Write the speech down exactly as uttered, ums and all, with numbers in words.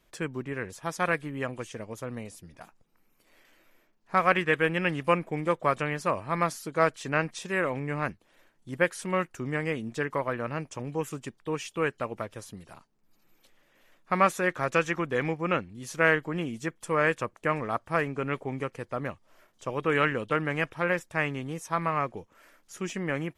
무리를 사살하기 위한 것이라고 설명했습니다. 하가리 대변인은 이번 공격 과정에서 하마스가 지난 칠일 억류한 이백이십이 명의 인질과 관련한 정보 수집도 시도했다고 밝혔습니다. 하마스의 가자지구 내무부는 이스라엘군이 이집트와의 접경 라파 인근을 공격했다며 적어도 열여덟 명의 팔레스타인인이 사망하고 수십 명이